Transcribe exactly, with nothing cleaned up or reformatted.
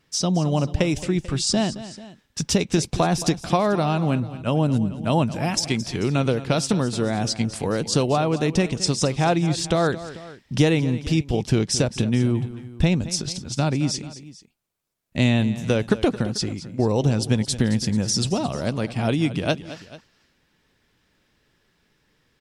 someone want to pay three percent to take this plastic card on when no one, no one's asking to. None of their customers are asking for it. So why would they take it? So it's like, how do you start getting people to accept a new payment system? It's not easy. And the cryptocurrency world has been experiencing this as well, right? Like, how do you get